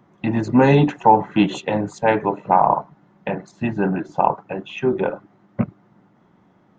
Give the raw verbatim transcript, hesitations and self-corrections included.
It is made from fish and sago flour and seasoned with salt and sugar.